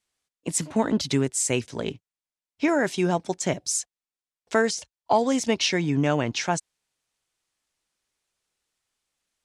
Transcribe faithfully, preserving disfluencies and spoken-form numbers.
It's important to do it safely. Here are a few helpful tips. First, always make sure you know and trust